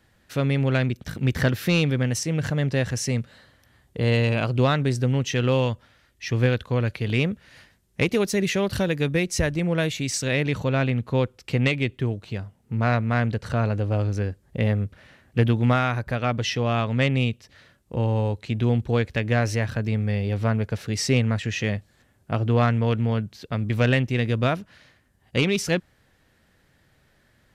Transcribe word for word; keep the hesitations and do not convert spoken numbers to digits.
לפעמים אולי מת, מתחלפים ומנסים לחמם את היחסים. ארדואן בהזדמנות שלו שובר את כל הכלים. הייתי רוצה לשאול אותך לגבי צעדים אולי שישראל יכולה לנקוט כנגד טורקיה. מה, מה עמדתך על הדבר הזה? לדוגמה, הכרה בשואה הארמנית, או קידום פרויקט הגז יחד עם יוון וקפריסין, משהו שארדואן מאוד מאוד אמביוולנטי לגביו. האם לישראל